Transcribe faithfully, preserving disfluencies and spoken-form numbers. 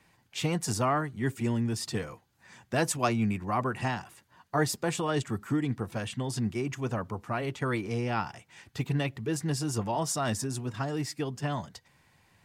Chances are you're feeling this too. That's why you need Robert Half. Our specialized recruiting professionals engage with our proprietary A I to connect businesses of all sizes with highly skilled talent.